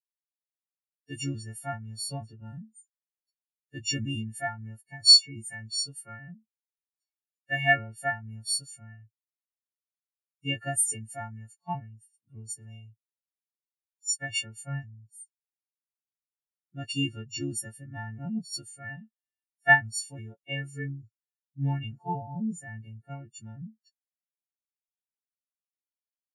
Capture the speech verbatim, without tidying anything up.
the Joseph family of Sutherland, the Jabin family of Castries and Suffren, the Herod family of Suffren, the Augustine family of Corinth, Rosalie. Special friends, Makiva Joseph Emmanuel of Suffren, thanks for your every morning calls and encouragement.